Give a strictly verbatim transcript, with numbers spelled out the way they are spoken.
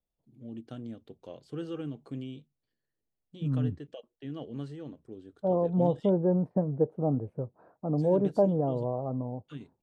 モーリタニアとか、それぞれの国に行かれうん。てたっていうのは同じようなプロジェクあ、トで、同じ、もうそれ全然別なんですよ。あの、モーリタ全然別のプタニアロジェクは、あの、ト。はい。